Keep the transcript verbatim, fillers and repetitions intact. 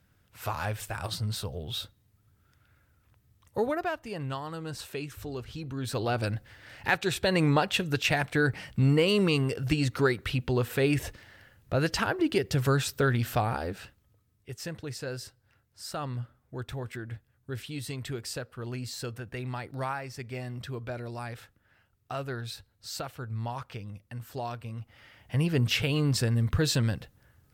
five thousand souls. Or what about the anonymous faithful of Hebrews eleven? After spending much of the chapter naming these great people of faith, by the time you get to verse thirty-five, it simply says, some were tortured, refusing to accept release so that they might rise again to a better life. Others suffered mocking and flogging, and even chains and imprisonment.